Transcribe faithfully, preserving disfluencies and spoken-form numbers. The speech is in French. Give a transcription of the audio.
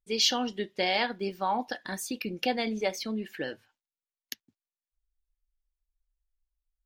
échanges de terres, des ventes ainsi qu'une canalisation du fleuve.